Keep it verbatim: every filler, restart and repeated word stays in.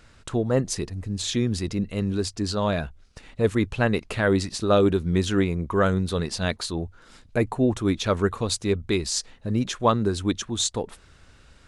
torments it and consumes it in endless desire. Every planet carries its load of misery and groans on its axle. They call to each other across the abyss, and each wonders which will stop